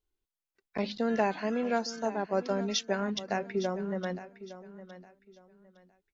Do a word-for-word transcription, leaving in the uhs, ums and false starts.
اکنون در همین راستا و با دانش به آنچه در پیرامون من